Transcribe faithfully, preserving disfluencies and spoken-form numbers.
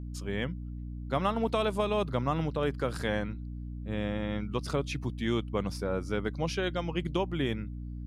עשרים, גם לנו מותר לבלות, גם לנו מותר להתקרחן, לא צריך להיות שיפוטיות בנושא הזה, וכמו שגם ריק דובלין